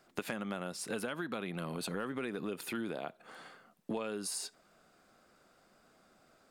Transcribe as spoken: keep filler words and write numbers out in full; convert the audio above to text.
The Phantom Menace, as everybody knows, or everybody that lived through that, was